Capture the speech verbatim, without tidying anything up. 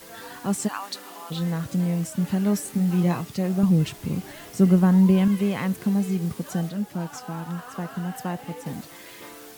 aus der Autobranche nach den jüngsten Verlusten wieder auf der Überholspur. So gewannen B M W eins Komma sieben Prozent und Volkswagen zwei Komma zwei Prozent.